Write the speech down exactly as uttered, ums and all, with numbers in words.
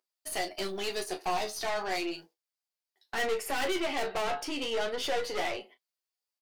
and leave us a five-star rating. I'm excited to have Bob T D on the show today.